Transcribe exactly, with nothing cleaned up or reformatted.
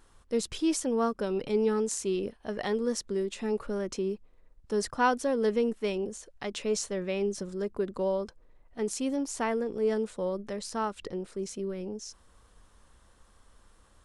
There's peace and welcome in yon sea of endless blue tranquility. Those clouds are living things. I trace their veins of liquid gold and see them silently unfold their soft and fleecy wings.